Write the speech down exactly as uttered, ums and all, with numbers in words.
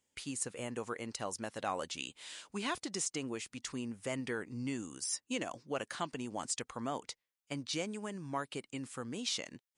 piece of Andover Intel's methodology. We have to distinguish between vendor news, you know, what a company wants to promote, and genuine market information,